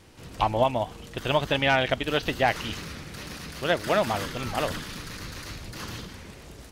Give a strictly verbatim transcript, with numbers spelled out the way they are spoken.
Vamos, vamos. Que tenemos que terminar el capítulo este ya aquí. ¿Tú eres bueno o malo? Tú eres malo.